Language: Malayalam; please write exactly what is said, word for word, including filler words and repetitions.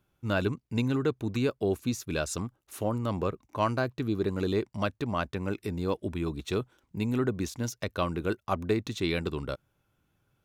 ന്നാലും നിങ്ങളുടെ പുതിയ ഓഫീസ് വിലാസം, ഫോൺ നമ്പർ, കോൺടാക്റ്റ് വിവരങ്ങളിലെ മറ്റ് മാറ്റങ്ങൾ എന്നിവ ഉപയോഗിച്ച് നിങ്ങളുടെ ബിസിനസ്സ് അക്കൗണ്ടുകൾ അപ്ഡേറ്റ് ചെയ്യേണ്ടതുണ്ട്.